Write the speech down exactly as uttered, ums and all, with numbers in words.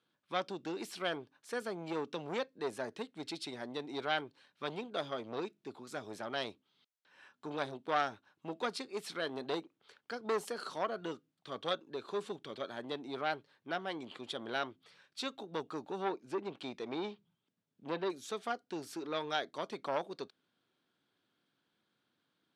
Và Thủ tướng Israel sẽ dành nhiều tâm huyết để giải thích về chương trình hạt nhân Iran và những đòi hỏi mới từ quốc gia Hồi giáo này. Cùng ngày hôm qua, một quan chức Israel nhận định các bên sẽ khó đạt được thỏa thuận để khôi phục thỏa thuận hạt nhân Iran năm hai nghìn không trăm mười lăm trước cuộc bầu cử quốc hội giữa nhiệm kỳ tại Mỹ. Nhận định xuất phát từ sự lo ngại có thể có của Tổng